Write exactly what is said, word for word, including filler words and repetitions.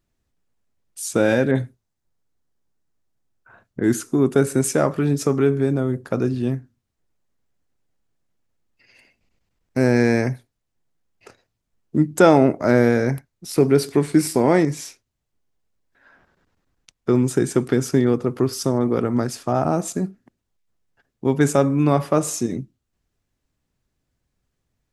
Sério, eu escuto, é essencial pra gente sobreviver, né, cada dia. É, então, é, sobre as profissões, eu não sei se eu penso em outra profissão agora mais fácil. Vou pensar numa facinho.